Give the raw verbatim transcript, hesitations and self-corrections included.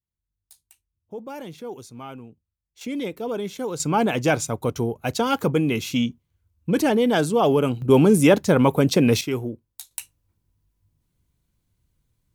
Hubbaren Shehu Usmanu shi ne kabarin Shehu Usmanu a jihar Sokoto, a can aka binne shi. Mutane na zuwa wurin domin ziyartar makwancin na Shehu.